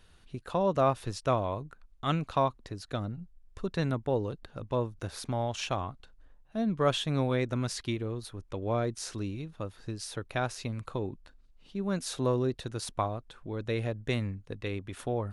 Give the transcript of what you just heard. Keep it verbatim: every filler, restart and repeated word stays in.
He called off his dog, uncocked his gun, put in a bullet above the small shot, and brushing away the mosquitoes with the wide sleeve of his Circassian coat, he went slowly to the spot where they had been the day before.